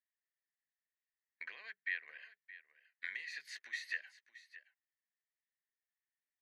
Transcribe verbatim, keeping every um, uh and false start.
Глава первая. Месяц спустя.